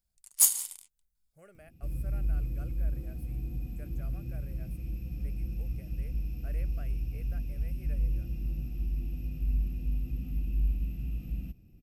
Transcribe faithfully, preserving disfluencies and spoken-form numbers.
ਹੁਣ ਮੈਂ ਅਫਸਰਾਂ ਨਾਲ ਗੱਲ ਕਰ ਰਿਹਾ ਸੀ, ਚਰਚਾਵਾਂ ਕਰ ਰਿਹਾ ਸੀ, ਲੇਕਿਨ ਉਹ ਕਹਿੰਦੇ, ਅਰੇ ਭਾਈ ਇਹ ਤਾਂ ਇਵੇਂ ਹੀ ਰਹੇਗਾ।